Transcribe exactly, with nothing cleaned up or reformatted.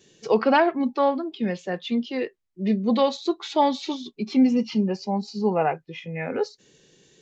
O kadar mutlu oldum ki mesela. Çünkü bir, bu dostluk sonsuz, ikimiz için de sonsuz olarak düşünüyoruz.